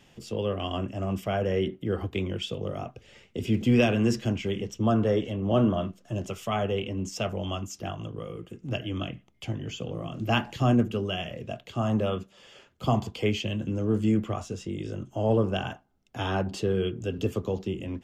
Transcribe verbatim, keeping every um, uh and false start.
solar on, and on Friday, you're hooking your solar up. If you do that in this country, it's Monday in one month, and it's a Friday in several months down the road that you might turn your solar on. That kind of delay, that kind of complication, and the review processes and all of that add to the difficulty in